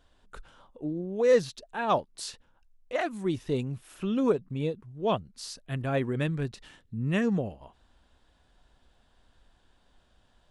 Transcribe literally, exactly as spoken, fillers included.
whizzed out. Everything flew at me at once, and I remembered no more.